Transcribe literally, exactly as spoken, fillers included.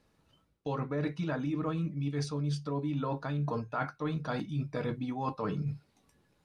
Por verki la librojn mi bezonis trovi lokajn kontaktojn kaj intervjuotojn.